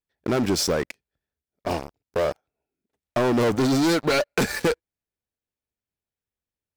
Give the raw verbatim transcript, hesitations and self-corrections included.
And I'm just like, oh, bruh, I don't know if this is it, bruh.